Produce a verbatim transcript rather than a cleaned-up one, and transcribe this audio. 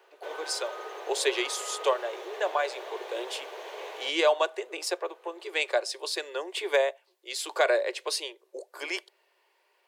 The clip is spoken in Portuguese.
conversão. Ou seja, isso se torna ainda mais importante e é uma tendência para o ano que vem, cara. Se você não tiver isso, cara, é tipo assim, o clique